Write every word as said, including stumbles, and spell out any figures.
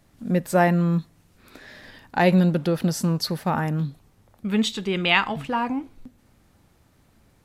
mit seinen eigenen Bedürfnissen zu vereinen. Wünschst du dir mehr Auflagen?